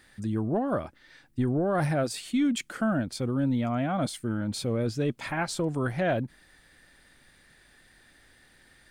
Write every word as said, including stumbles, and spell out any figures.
The aurora. The aurora has huge currents that are in the ionosphere, and so as they pass overhead,